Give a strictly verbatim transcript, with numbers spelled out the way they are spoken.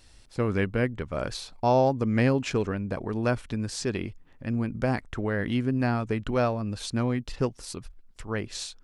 So they begged of us all the male children that were left in the city, and went back to where even now they dwell on the snowy tilths of Thrace.